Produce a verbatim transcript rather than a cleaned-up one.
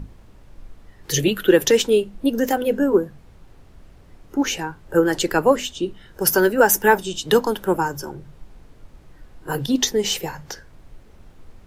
Drzwi, które wcześniej nigdy tam nie były. Pusia, pełna ciekawości, postanowiła sprawdzić, dokąd prowadzą. Magiczny świat.